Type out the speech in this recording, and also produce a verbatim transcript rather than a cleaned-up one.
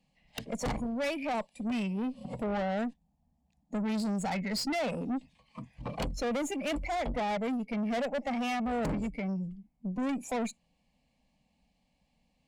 It's a great help to me for the reasons I just named. So it is an impact driver. You can hit it with a hammer, or you can brute force